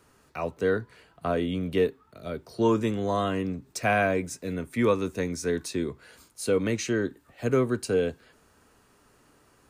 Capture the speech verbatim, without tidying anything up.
out there. Uh, you can get a clothing line, tags, and a few other things there too. So make sure, head over to